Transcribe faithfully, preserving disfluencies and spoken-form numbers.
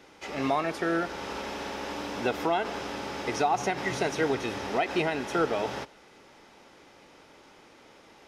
and monitor the front exhaust temperature sensor, which is right behind the turbo.